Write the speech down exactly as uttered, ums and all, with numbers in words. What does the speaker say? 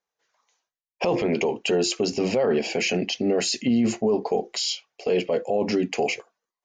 Helping the doctors was the very efficient Nurse Eve Wilcox, played by Audrey Totter.